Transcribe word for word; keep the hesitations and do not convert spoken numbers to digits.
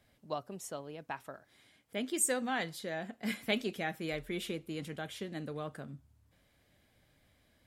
Welcome, Sylvia Beffer. Thank you so much. Uh, thank you, Kathy. I appreciate the introduction and the welcome.